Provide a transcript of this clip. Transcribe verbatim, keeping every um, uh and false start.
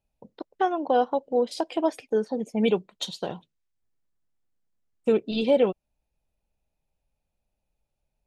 어떻게 하는 거야 하고 시작해봤을 때도 사실 재미를 못 붙였어요. 그걸 이해를 못-